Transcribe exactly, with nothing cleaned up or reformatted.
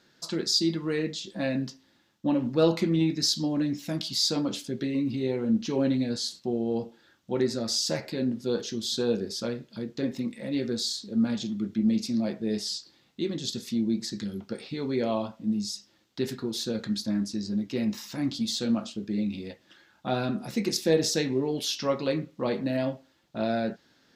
At Cedar Ridge, and want to welcome you this morning. Thank you so much for being here and joining us for what is our second virtual service. I, I don't think any of us imagined we'd be meeting like this even just a few weeks ago, but here we are in these difficult circumstances, and again, thank you so much for being here. Um, I think it's fair to say we're all struggling right now. Uh,